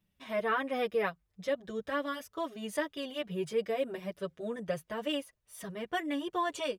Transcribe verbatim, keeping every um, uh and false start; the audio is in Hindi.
हैरान रह गया जब दूतावास को वीजा के लिए भेजे गए महत्वपूर्ण दस्तावेज समय पर नहीं पहुँचे।